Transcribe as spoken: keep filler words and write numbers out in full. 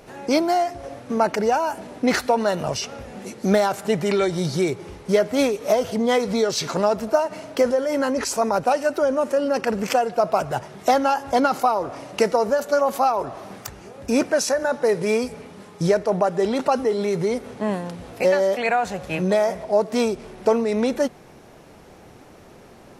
είναι μακριά νυχτωμένος με αυτή τη λογική. Γιατί έχει μια ιδιοσυχνότητα και δεν λέει να ανοίξει τα ματάκια του, ενώ θέλει να κριτικάρει τα πάντα. Ένα, ένα φάουλ. Και το δεύτερο φάουλ. Είπε σε ένα παιδί για τον Παντελή Παντελίδη. Mm. Ήταν ε, σκληρός εκεί. Ναι, ότι τον μιμείται.